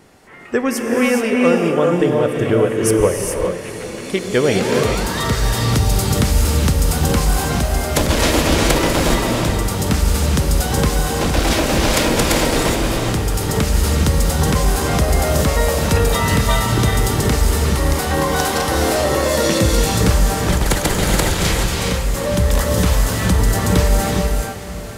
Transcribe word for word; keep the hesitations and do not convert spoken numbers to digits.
There was really only one thing left to do at this point. Keep doing it.